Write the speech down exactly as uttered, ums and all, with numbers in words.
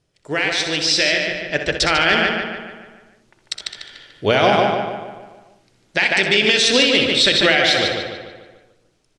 Grassley said at the time. Well, that could be misleading, said Grassley.